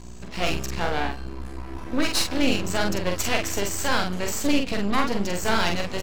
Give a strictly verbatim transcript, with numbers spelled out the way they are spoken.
paint color, which gleams under the Texas sun. The sleek and modern design of the